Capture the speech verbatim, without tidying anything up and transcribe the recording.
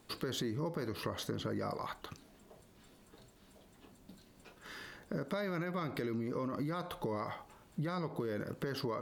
pesi opetuslastensa jalat. Päivän evankeliumi on jatkoa jalkojen pesua